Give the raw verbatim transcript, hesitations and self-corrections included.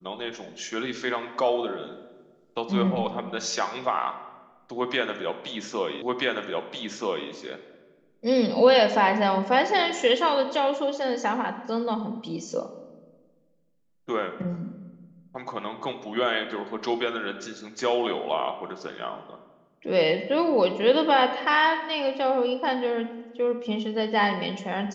然后那种学历非常高的人，到最后他们的想法都会变得比较闭塞一，会变得比较闭塞一些。嗯，我也发现，我发现学校的教授现在想法真的很闭塞。对，嗯，他们可能更不愿意就是和周边的人进行交流啦，或者怎样的。对，所以我觉得吧，他那个教授一看就是就是平时在家里面全是